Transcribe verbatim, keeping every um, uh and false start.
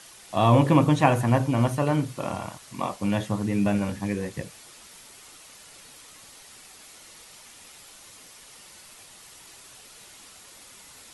اه ممكن ما يكونش على سنتنا مثلا، فما كناش واخدين بالنا من حاجة زي كده.